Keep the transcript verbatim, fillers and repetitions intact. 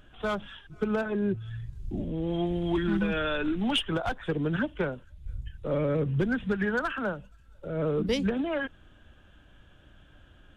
والمشكله اكثر من هكا بالنسبه لنا نحن لهنا